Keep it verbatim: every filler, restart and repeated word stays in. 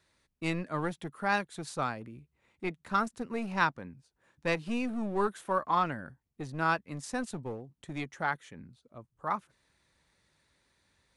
In aristocratic society, it constantly happens that he who works for honor is not insensible to the attractions of profit.